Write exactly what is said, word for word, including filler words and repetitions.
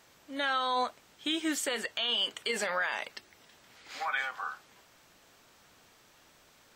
No, he who says ain't isn't right. Whatever.